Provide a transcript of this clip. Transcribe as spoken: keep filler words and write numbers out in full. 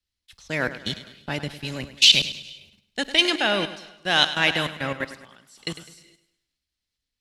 clarity by the feeling of shame. The thing about the I don't know response is